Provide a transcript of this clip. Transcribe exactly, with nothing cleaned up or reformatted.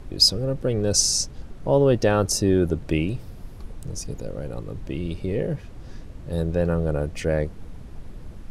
So I'm going to bring this all the way down to the B. Let's get that right on the B here. And then I'm going to drag